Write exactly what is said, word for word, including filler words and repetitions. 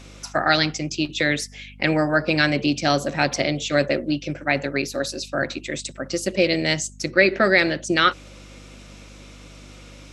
for Arlington teachers, and we're working on the details of how to ensure that we can provide the resources for our teachers to participate in this. It's a great program that's not